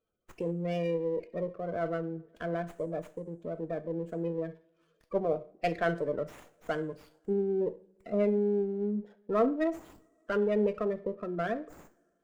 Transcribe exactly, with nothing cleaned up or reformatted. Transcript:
que me recordaban alas de la espiritualidad de mi familia, como el canto de los salmos. Y en Londres también me conecté con Miles,